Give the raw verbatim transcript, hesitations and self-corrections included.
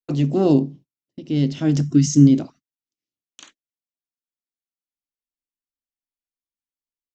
가지고 되게 잘 듣고 있습니다.